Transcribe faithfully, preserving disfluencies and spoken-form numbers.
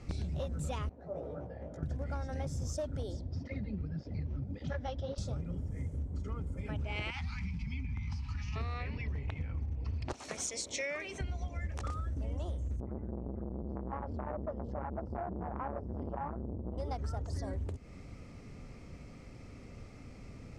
Exactly. We're going to Mississippi for vacation. My dad, mom, my sister, and me. I'm sorry for the short episode, but I will see y'all in the next episode.